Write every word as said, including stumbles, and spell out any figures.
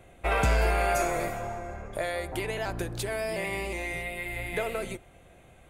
Hey, hey, get it out the drain. Don't know you.